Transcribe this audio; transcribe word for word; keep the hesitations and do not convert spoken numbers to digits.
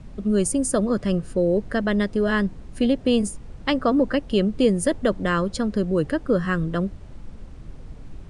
một người sinh sống ở thành phố Cabanatuan, Philippines. Anh có một cách kiếm tiền rất độc đáo trong thời buổi các cửa hàng đóng